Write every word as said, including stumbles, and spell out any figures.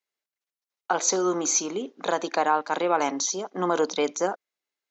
El seu domicili radicarà al carrer València, número tretze.